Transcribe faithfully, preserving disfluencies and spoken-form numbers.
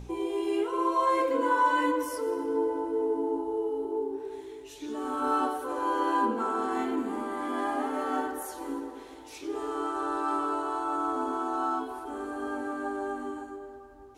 die Äuglein zu, schlafe mein Herzchen, schlafe.